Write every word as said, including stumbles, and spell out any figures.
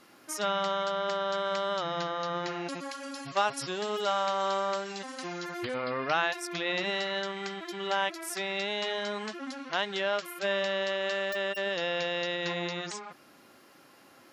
song for too long. Your eyes gleam like tin on your face.